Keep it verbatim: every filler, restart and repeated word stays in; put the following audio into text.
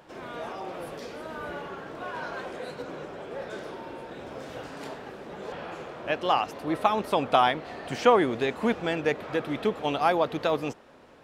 At last, we found some time to show you the equipment that, that we took on I W A two thousand